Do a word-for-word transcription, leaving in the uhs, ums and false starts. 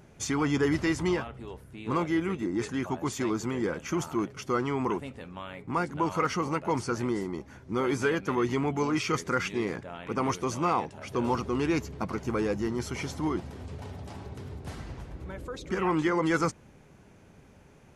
Всего ядовитая змея. Многие люди, если их укусила змея, чувствуют, что они умрут. Майк был хорошо знаком со змеями, но из-за этого ему было еще страшнее, потому что знал, что может умереть, а противоядия не существует. Первым делом я застал